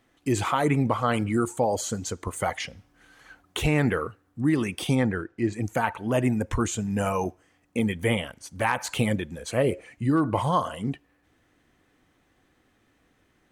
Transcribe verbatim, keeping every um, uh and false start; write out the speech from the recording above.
is hiding behind your false sense of perfection. Candor, really candor, is in fact letting the person know in advance. That's candidness. Hey, you're behind.